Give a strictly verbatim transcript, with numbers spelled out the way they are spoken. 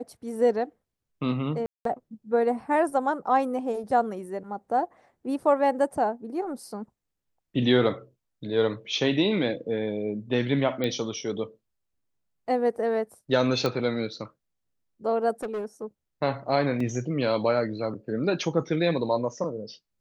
açıp izlerim. Hı hı. E, ben böyle her zaman aynı heyecanla izlerim hatta. V for Vendetta biliyor musun? Biliyorum. Biliyorum. Şey değil mi? Ee, devrim yapmaya çalışıyordu. Evet, evet, Yanlış hatırlamıyorsam. doğru hatırlıyorsun. Heh, aynen izledim ya. Baya güzel bir film de. Çok hatırlayamadım. Anlatsana biraz.